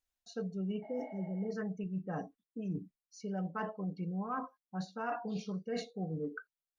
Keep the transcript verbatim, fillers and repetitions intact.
s'adjudica el de més antiguitat i, si l'empat continua, es fa un sorteig públic.